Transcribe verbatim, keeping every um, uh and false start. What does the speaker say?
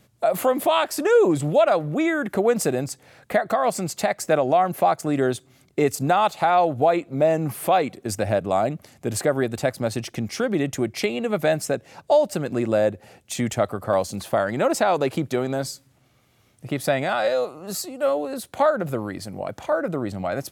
uh, from Fox News. What a weird coincidence. Car- Carlson's text that alarmed Fox leaders. It's not how white men fight is the headline. The discovery of the text message contributed to a chain of events that ultimately led to Tucker Carlson's firing. You notice how they keep doing this? They keep saying, oh, it was, you know, it's part of the reason why, part of the reason why. That's